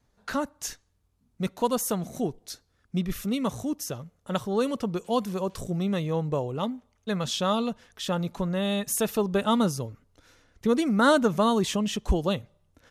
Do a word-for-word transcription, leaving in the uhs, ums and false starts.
קאט מקור הסמכות מבפנים החוצה, אנחנו רואים אותו בעוד ועוד תחומים היום בעולם. למשל, כשאני קונה ספר באמזון. אתם יודעים מה הדבר הראשון שקורה?